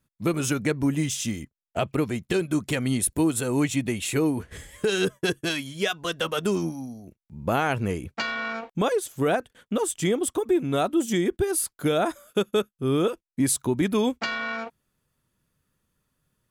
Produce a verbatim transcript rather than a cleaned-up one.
Vamos jogar boliche. Aproveitando que a minha esposa hoje deixou... Yabadabadu! Barney. Mas, Fred, nós tínhamos combinado de ir pescar. Scooby-Doo.